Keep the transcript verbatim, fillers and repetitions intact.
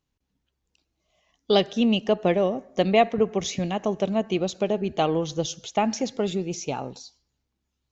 La química, però, també ha proporcionat alternatives per evitar l'ús de substàncies perjudicials.